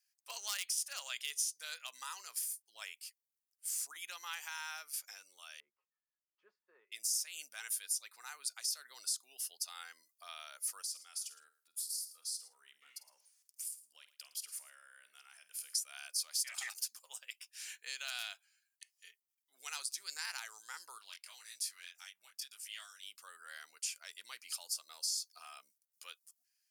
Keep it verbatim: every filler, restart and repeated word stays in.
But, like, still, like, it's the amount of, like, freedom I have and, like, just the insane benefits. Like, when I was, I started going to school full-time uh, for a semester. This is a story, mental health, like, dumpster fire, and then I had to fix that, so I stopped. But, like, it, uh, it, when I was doing that, I remember, like, going into it, I went, did the V R N E program, which I, it might be called something else, um, but